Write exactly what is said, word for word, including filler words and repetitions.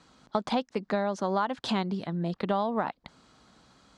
I'll take the girls a lot of candy and make it all right.